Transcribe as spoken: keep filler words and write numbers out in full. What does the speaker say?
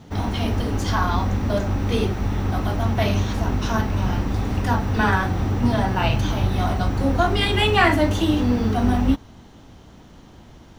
โอเคตื่นเช้ารถติดแล้วก็ต้องไปสัมภาษณ์งานกลับมาเหงื่อไหลไทยย้อยแล้วกูก็ไม่ได้งานสักทีประมาณนี้